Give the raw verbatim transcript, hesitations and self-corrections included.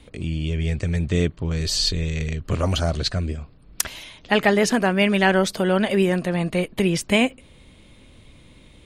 y evidentemente pues, eh, pues vamos a darles cambio. La alcaldesa también, Milagros Tolón, evidentemente triste.